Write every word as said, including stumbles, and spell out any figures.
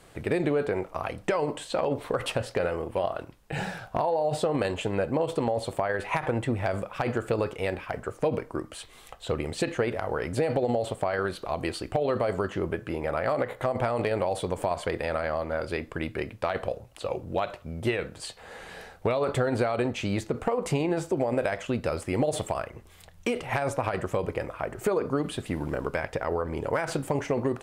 to get into it, and I don't, so we're just gonna move on. I'll also mention that most emulsifiers happen to have hydrophilic and hydrophobic groups. Sodium citrate, our example emulsifier, is obviously polar by virtue of it being an ionic compound, and also the phosphate anion has a pretty big dipole. So what gives? Well, it turns out in cheese, the protein is the one that actually does the emulsifying. It has the hydrophobic and the hydrophilic groups, if you remember back to our amino acid functional group